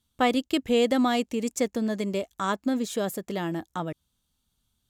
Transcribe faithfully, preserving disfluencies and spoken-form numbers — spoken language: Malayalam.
പരിക്ക് ഭേദമായി തിരിച്ചെത്തുന്നതിന്റെ ആത്മവിശ്വാസത്തിലാണ് അവൾ